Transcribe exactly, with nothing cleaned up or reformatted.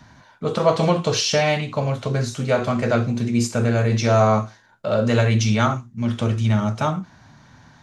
L'ho trovato molto scenico, molto ben studiato anche dal punto di vista della regia, eh, della regia, molto ordinata.